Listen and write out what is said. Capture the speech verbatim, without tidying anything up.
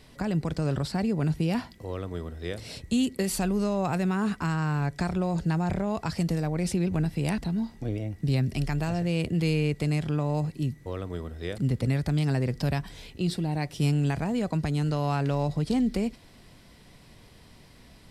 En Puerto del Rosario. Buenos días. Hola, muy buenos días. Y eh, saludo además a Carlos Navarro, agente de la Guardia Civil. Buenos días, ¿estamos? Muy bien. Bien, encantada de, de tenerlos y Hola, muy buenos días. De tener también a la directora insular aquí en la radio, acompañando a los oyentes.